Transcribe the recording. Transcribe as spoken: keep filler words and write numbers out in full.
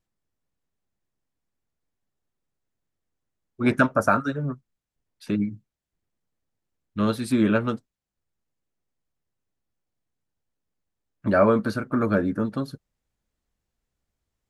¿Qué están pasando ya? Sí, no sé si vi las noticias. Ya voy a empezar con los gatitos entonces.